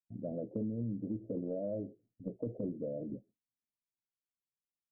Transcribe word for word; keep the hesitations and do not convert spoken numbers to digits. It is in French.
dans la commune bruxelloise de Koekelberg.